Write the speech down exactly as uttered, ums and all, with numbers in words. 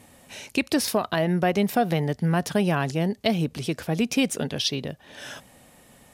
gibt es vor allem bei den verwendeten Materialien erhebliche Qualitätsunterschiede.